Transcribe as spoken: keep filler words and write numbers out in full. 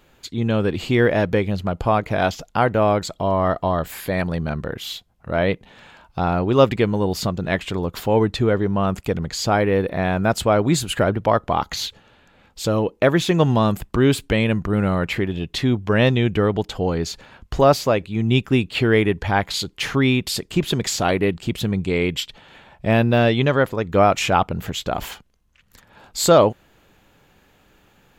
You know that here at Bacon Is My Podcast, our dogs are our family members, right? Uh, we love to give them a little something extra to look forward to every month, get them excited, and that's why we subscribe to BarkBox. So every single month, Bruce, Bane, and Bruno are treated to two brand new durable toys, plus like uniquely curated packs of treats. It keeps them excited, keeps them engaged, and uh, you never have to like go out shopping for stuff. So